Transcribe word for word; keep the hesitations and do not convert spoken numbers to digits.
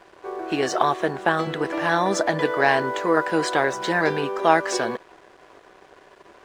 He is often found with pals and the Grand Tour co-stars Jeremy Clarkson.